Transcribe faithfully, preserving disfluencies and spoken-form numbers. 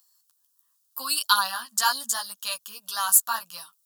ਕੋਈ ਆਇਆ ਜਲ ਜਲ ਕਹਿ ਕੇ ਗਲਾਸ ਭਰ ਗਿਆ।